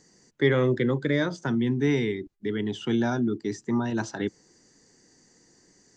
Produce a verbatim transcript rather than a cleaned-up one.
Pero aunque no creas, también de, de Venezuela, lo que es tema de las arepas